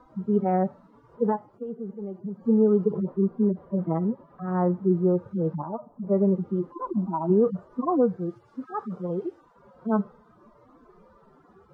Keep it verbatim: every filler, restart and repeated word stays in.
to be there. So that space is going to continually get more intimate for them as the years play out. They're going to see value of smaller groups to have a place. Um,